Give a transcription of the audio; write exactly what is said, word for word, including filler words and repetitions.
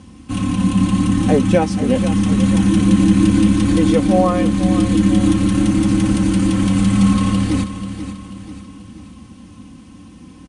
I adjusted it. Here's your horn.